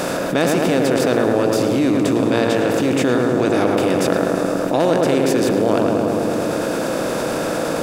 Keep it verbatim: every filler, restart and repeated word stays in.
Massey Cancer Center wants you to imagine a future without cancer. All it takes is one.